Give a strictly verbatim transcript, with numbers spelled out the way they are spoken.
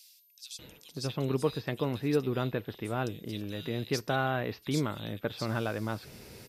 Estos son grupos que se han conocido durante el festival y le tienen cierta estima eh, personal además.